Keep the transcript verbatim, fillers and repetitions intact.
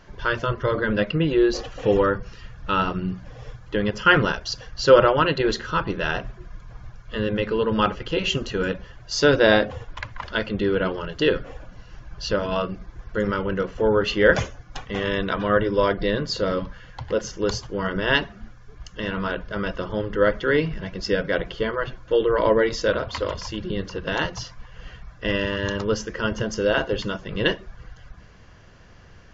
Python program that can be used for um, doing a time lapse. So what I want to do is copy that and then make a little modification to it so that I can do what I want to do. So I'll bring my window forward here, and I'm already logged in, so let's list where I'm at. And I'm at, I'm at the home directory, and I can see I've got a camera folder already set up, so I'll C D into that and list the contents of that. There's nothing in it.